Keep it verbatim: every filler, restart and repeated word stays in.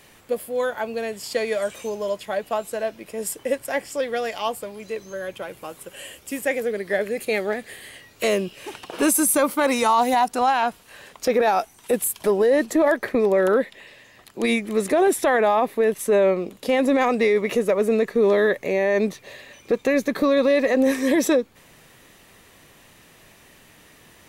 Before, I'm going to show you our cool little tripod setup because it's actually really awesome. We didn't bring our tripod. So two seconds, I'm going to grab the camera. And this is so funny, y'all. You have to laugh. Check it out. It's the lid to our cooler. We was going to start off with some cans of Mountain Dew because that was in the cooler. And but there's the cooler lid, and then there's a